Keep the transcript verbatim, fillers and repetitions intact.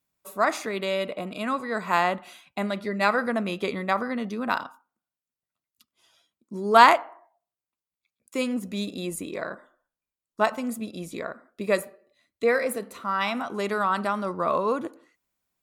frustrated and in over your head and like you're never going to make it, you're never going to do enough. Let things be easier. Let things be easier because there is a time later on down the road